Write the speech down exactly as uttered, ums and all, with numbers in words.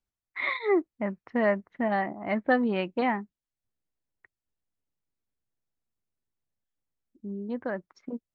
अच्छा अच्छा, ऐसा भी है क्या? ये तो अच्छी।